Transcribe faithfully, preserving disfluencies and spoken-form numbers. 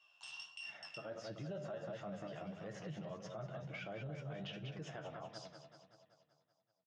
Bereits zu dieser Zeit befand sich am westlichen Ortsrand ein bescheidenes einstimmiges Herrenhaus.